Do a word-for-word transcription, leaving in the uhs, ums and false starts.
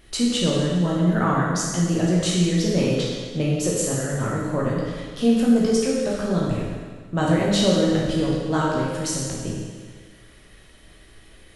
Two children, one in her arms and the other two years of age, names et cetera not recorded, came from the District of Columbia. Mother and children appealed loudly for sympathy.